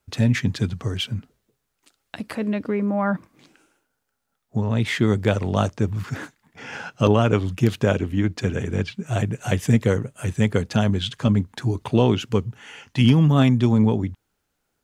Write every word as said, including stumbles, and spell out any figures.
attention to the person. I couldn't agree more. Well, I sure got a lot of a lot of gift out of you today. That's I I think our I think our time is coming to a close. But do you mind doing what we